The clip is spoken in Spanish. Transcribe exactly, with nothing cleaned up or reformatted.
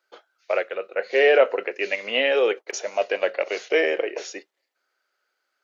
para que la trajera, porque tienen miedo de que se mate en la carretera y así.